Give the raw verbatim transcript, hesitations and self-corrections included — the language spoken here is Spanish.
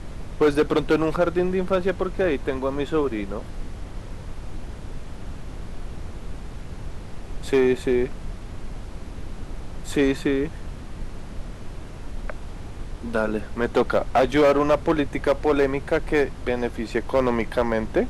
Pues de pronto en un jardín de infancia porque ahí tengo a mi sobrino. Sí, sí, sí, sí. Dale, me toca ayudar una política polémica que beneficie económicamente.